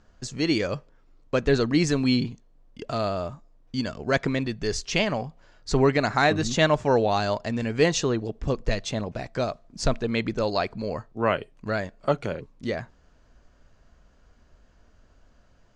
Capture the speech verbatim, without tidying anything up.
this video, but there's a reason we, uh, you know, recommended this channel. So we're going to hide mm-hmm. this channel for a while, and then eventually we'll put that channel back up. Something maybe they'll like more. Right. Right. Okay. Yeah.